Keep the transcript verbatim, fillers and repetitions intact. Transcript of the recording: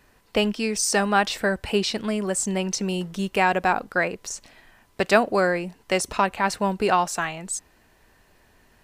Thank you so much for patiently listening to me geek out about grapes. But don't worry, this podcast won't be all science.